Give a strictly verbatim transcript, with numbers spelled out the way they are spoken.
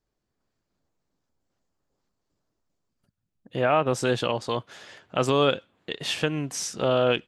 Ja, das sehe ich auch so. Also ich finde, äh,